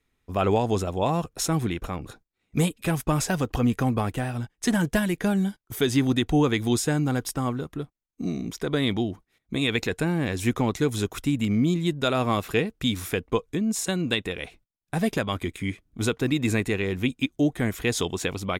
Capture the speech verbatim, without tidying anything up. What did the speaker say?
Valoir vos avoirs sans vous les prendre. Mais quand vous pensez à votre premier compte bancaire, tu sais, dans le temps à l'école, là, vous faisiez vos dépôts avec vos scènes dans la petite enveloppe. Là. Hum, c'était bien beau. Mais avec le temps, ce vieux compte-là vous a coûté des milliers de dollars en frais, puis vous ne faites pas une scène d'intérêt. Avec la banque Q, vous obtenez des intérêts élevés et aucun frais sur vos services bancaires.